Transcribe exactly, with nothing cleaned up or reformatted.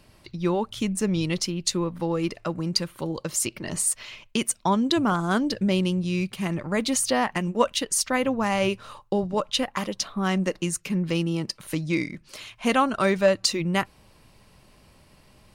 your kids' immunity to avoid a winter full of sickness. It's on demand, meaning you can register and watch it straight away or watch it at a time that is convenient for you. Head on over to nat